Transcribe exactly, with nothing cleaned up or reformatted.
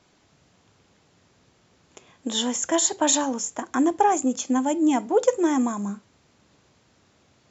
джой скажи пожалуйста а на праздничного дня будет моя мама